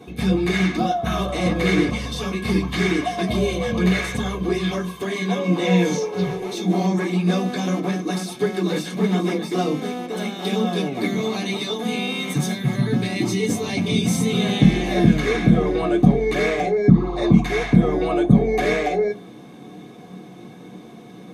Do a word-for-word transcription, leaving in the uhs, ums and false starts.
Come in, but I'll admit it. Shawty could get it again, but next time with her friend I'm there. You already know, got her wet like sprinklers when I let go. Take your good girl out of your hands and turn her back just like he said. Every good girl wanna go bad. Every good girl wanna go bad.